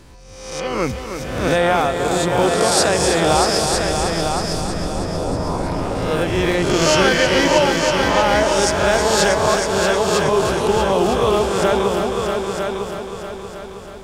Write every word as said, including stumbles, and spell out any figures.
Nee, ja, dat is een boterham zijn helaas. Dat heb iedereen kunnen zien. Maar het blijft wel zeggen, we zijn op de boterham, maar hoe dan ook, we zijn er nog.